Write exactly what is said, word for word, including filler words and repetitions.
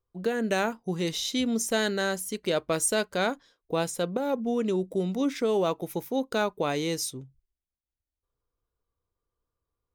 Uganda huheshimu sana siku ya Pasaka kwa sababu ni ukumbusho wa kufufuka kwa Yesu.